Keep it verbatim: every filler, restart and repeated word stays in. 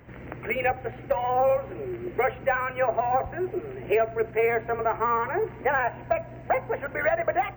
Clean up the stalls and brush down your horses and help repair some of the harness. Then I expect breakfast will be ready by that